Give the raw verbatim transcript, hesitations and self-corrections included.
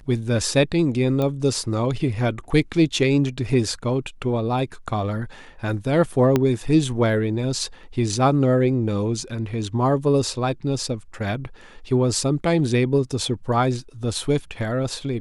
With the setting in of the snow he had quickly changed his coat to a like color, and therefore with his wariness, his unerring nose, and his marvellous lightness of tread, he was sometimes able to surprise the swift hare asleep.